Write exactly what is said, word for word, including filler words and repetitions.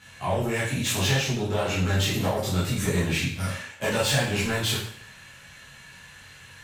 Nou, er werken iets van zeshonderdduizend mensen in de alternatieve energie. Ja. En dat zijn dus mensen...